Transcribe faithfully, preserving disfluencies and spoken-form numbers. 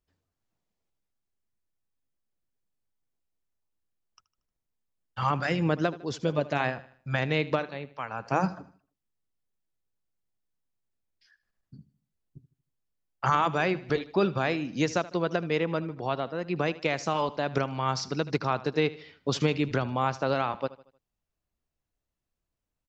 हाँ भाई, मतलब उसमें बताया, मैंने एक बार कहीं पढ़ा था। हाँ भाई बिल्कुल भाई, ये सब तो मतलब मेरे मन में बहुत आता था कि भाई कैसा होता है ब्रह्मास्त्र, मतलब दिखाते थे उसमें कि ब्रह्मास्त्र अगर आपस।